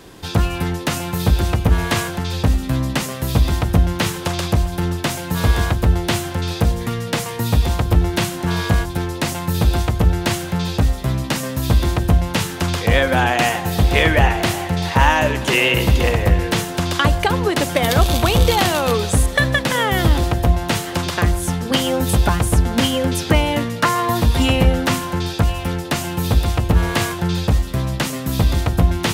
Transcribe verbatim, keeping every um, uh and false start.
Here I am, here I am, how do you do? I come with a pair of windows. Bus wheels, bus wheels, where are you?